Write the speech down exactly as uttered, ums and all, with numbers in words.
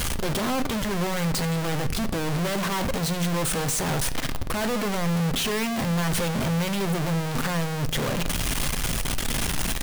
They galloped into Warrington, where the people, red-hot as usual for the South, crowded around them, cheering and laughing, and many of the women crying with joy.